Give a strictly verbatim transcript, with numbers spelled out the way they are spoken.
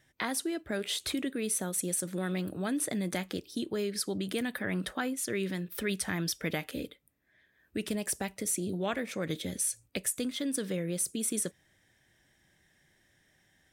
As we approach two degrees Celsius of warming once in a decade, heat waves will begin occurring twice or even three times per decade. We can expect to see water shortages, extinctions of various species of